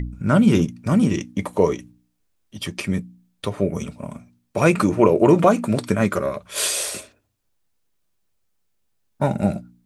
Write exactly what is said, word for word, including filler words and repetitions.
何で、何で行くか一応決めた方がいいのかな。バイク、ほら、俺バイク持ってないから。うんうん。